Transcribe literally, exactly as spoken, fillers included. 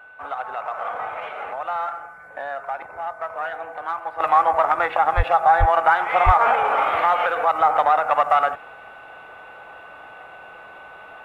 मौला कारी साहब का साया हम तमाम मुसलमानों पर हमेशा हमेशा कायम और दायम फरमा। अल्लाह तबारक व तआला